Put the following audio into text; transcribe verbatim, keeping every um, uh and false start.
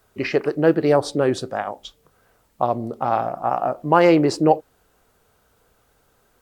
leadership that nobody else knows about. Um, uh, uh, my aim is not